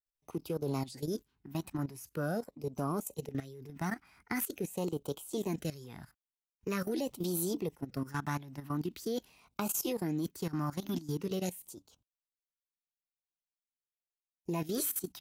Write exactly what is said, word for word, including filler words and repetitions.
couture de lingerie, vêtements de sport, de danse et de maillots de bain, ainsi que celle des textiles d'intérieur. La roulette visible quand on rabat le devant du pied assure un étirement régulier de l'élastique. La vis située